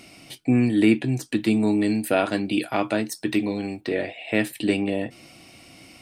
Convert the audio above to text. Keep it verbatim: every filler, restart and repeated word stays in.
Lebensbedingungen waren die Arbeitsbedingungen der Häftlinge.